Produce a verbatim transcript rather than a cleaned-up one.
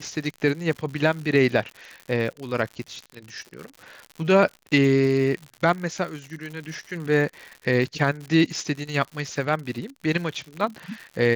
istediklerini yapabilen bireyler e, olarak yetiştiğini düşünüyorum. Bu da e, ben mesela özgürlüğüne düşkün ve e, kendi istediğini yapmayı seven biriyim. Benim açımdan e,